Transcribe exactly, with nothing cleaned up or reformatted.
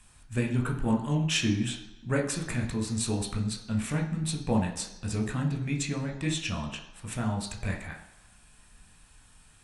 They look upon old shoes, wrecks of kettles and saucepans, and fragments of bonnets as a kind of meteoric discharge for fowls to peck at.